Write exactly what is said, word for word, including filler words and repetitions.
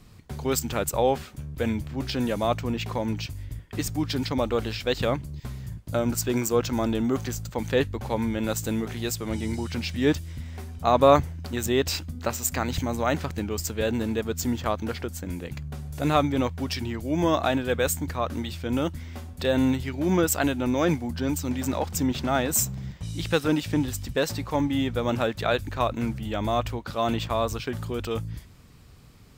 größtenteils auf. Wenn Bujin Yamato nicht kommt, ist Bujin schon mal deutlich schwächer. Ähm, deswegen sollte man den möglichst vom Feld bekommen, wenn das denn möglich ist, wenn man gegen Bujin spielt. Aber ihr seht, das ist gar nicht mal so einfach, den loszuwerden, denn der wird ziemlich hart unterstützt in dem Deck. Dann haben wir noch Bujin Hirume, eine der besten Karten, wie ich finde. Denn Hirume ist eine der neuen Bujins und die sind auch ziemlich nice. Ich persönlich finde es die beste Kombi, wenn man halt die alten Karten wie Yamato, Kranich, Hase, Schildkröte